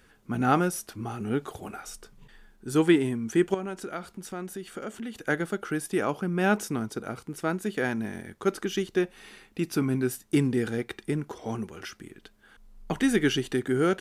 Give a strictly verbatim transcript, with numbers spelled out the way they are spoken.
Mein Name ist Manuel Kronast. So wie im Februar neunzehnhundertachtundzwanzig veröffentlicht Agatha Christie auch im März neunzehnhundertachtundzwanzig eine Kurzgeschichte, die zumindest indirekt in Cornwall spielt. Auch diese Geschichte gehört